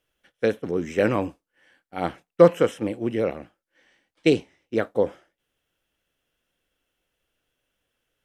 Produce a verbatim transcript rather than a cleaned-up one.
se svou ženou. A to, co jsi mi udělal, ty jako